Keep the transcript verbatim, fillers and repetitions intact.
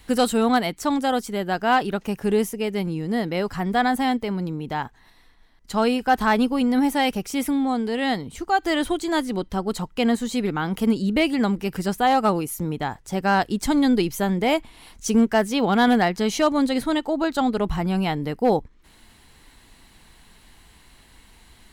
그저 조용한 애청자로 지내다가 이렇게 글을 쓰게 된 이유는 매우 간단한 사연 때문입니다. 저희가 다니고 있는 회사의 객실 승무원들은 휴가들을 소진하지 못하고 적게는 수십일, 많게는 이백 일 넘게 그저 쌓여가고 있습니다. 제가 이천 년도 입사인데 지금까지 원하는 날짜에 쉬어본 적이 손에 꼽을 정도로 반영이 안 되고